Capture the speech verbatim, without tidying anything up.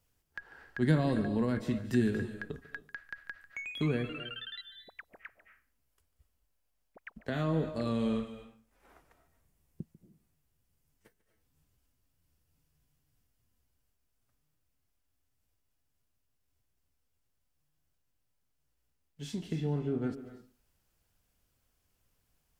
We got all of them. What do I actually do? Okay. Now, uh... just in case you want to do this.